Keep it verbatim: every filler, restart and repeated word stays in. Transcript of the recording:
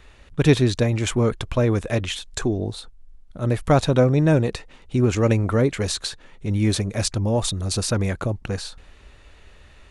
But it is dangerous work to play with edged tools, and if Pratt had only known it, he was running great risks in using Esther Mawson as a semi-accomplice.